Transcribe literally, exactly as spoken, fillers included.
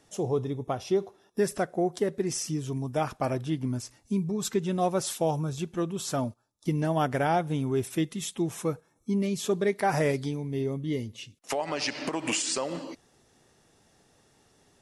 O Rodrigo Pacheco destacou que é preciso mudar paradigmas em busca de novas formas de produção que não agravem o efeito estufa e nem sobrecarreguem o meio ambiente. Formas de produção